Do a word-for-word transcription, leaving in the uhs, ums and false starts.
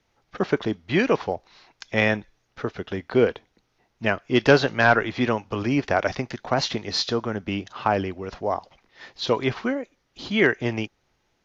perfectly beautiful and perfectly good. Now, it doesn't matter if you don't believe that. I think the question is still going to be highly worthwhile. So if we're here in the